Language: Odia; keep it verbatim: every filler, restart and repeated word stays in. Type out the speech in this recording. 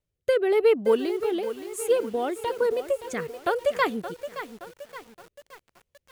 ଯେତେବେଳେ ବି ବୋଲିଂ କଲେ ସିଏ ବଲ୍‌ଟାକୁ ଏମିତି ଚାଟନ୍ତି କାହିଁକି?